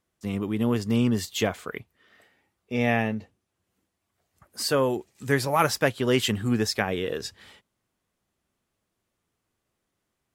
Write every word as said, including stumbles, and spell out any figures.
name, but we know his name is Jeffrey. And so there's a lot of speculation who this guy is.